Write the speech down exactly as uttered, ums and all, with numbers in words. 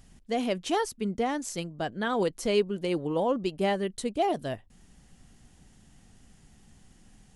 They have just been dancing, but now at table they will all be gathered together.